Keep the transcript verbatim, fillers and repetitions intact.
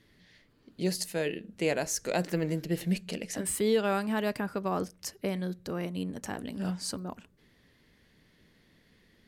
Just för deras skull, att det inte blir för mycket liksom. En fyraåring hade jag kanske valt en ute och en innetävling ja. som mål.